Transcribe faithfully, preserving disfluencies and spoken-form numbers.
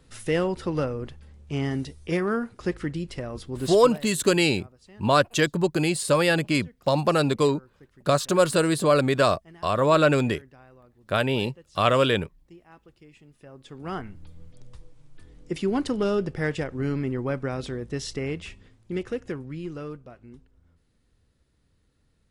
fail to load and error click for details will display. Phone తీసుకొని మా cheque book ని సమయానికి పంపనందుకు customer service వాళ్ళ మీద అరవాలని ఉంది, కానీ అరవలేను. If you want to load the Parachat room in your web browser at this stage, you may click the reload button.